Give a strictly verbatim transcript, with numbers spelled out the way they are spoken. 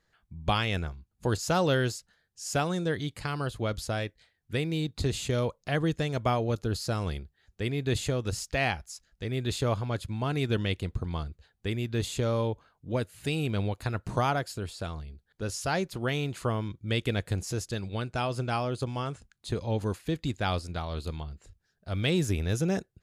buying them. For sellers selling their e-commerce website, they need to show everything about what they're selling. They need to show the stats. They need to show how much money they're making per month. They need to show what theme and what kind of products they're selling. The sites range from making a consistent one thousand dollars a month to over fifty thousand dollars a month. Amazing, isn't it?